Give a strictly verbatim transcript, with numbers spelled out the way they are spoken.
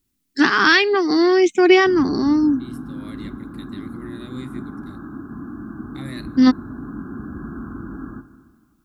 Ay, no, historia no. Historia, porque tenemos que poner algo de dificultad. A ver, No.